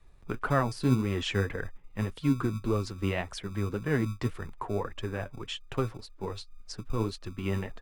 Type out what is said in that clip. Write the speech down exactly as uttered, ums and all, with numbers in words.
But Carl soon reassured her, and a few good blows of the axe revealed a very different core to that which Teufelsbürst supposed to be in it.